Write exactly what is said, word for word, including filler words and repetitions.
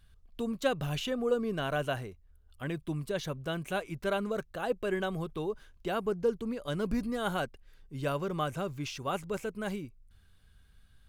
तुमच्या भाषेमुळं मी नाराज आहे आणि तुमच्या शब्दांचा इतरांवर काय परिणाम होतो त्याबद्दल तुम्ही अनभिज्ञ आहात यावर माझा विश्वास बसत नाही.